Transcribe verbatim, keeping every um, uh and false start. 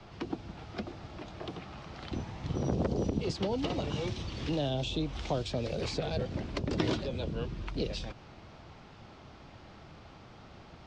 Hey, small one, let her move? No, she parks on the other side. You have enough room? Yes. Okay.